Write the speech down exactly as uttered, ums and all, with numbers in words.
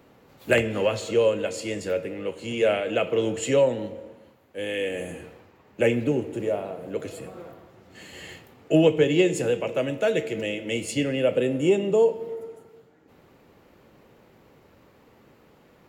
la innovación, la ciencia, la tecnología, la producción, eh, la industria, lo que sea. Hubo experiencias departamentales que me, me hicieron ir aprendiendo